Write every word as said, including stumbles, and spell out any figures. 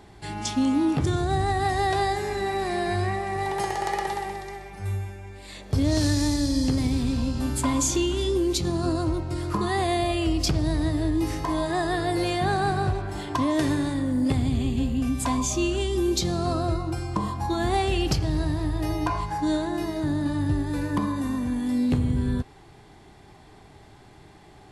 停顿，热泪在心中汇成河流，热泪在心中汇成河流。